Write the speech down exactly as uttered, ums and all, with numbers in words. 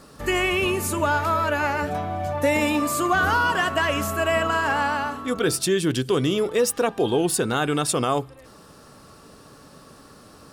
Tem sua hora, tem sua hora da estrela. E o prestígio de Toninho extrapolou o cenário nacional.